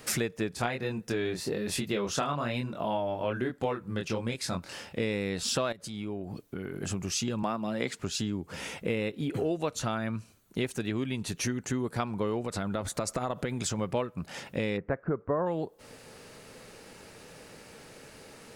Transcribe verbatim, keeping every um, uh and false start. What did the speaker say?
flette tight end øh, C J Uzomah ind og, og løbe bolden med Joe Mixon, øh, så er de jo, øh, som du siger, meget, meget eksplosive. Øh, I overtime, efter de udlignet til tyve tyve, og kampen går i overtime, der, der starter Bengals med bolden. Øh, der kører Burrow